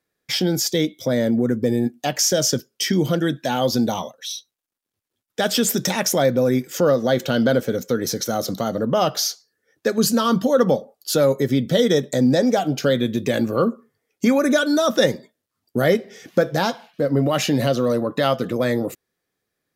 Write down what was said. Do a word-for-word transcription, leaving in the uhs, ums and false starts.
Washington state plan would have been in excess of two hundred thousand dollars. That's just the tax liability for a lifetime benefit of thirty-six thousand five hundred bucks that was non-portable. So if he'd paid it and then gotten traded to Denver, he would have gotten nothing, right? But that, I mean, Washington hasn't really worked out. They're delaying